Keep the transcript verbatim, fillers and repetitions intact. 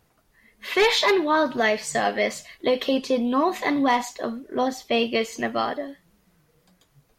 Fish and Wildlife Service located north and west of Las Vegas, Nevada.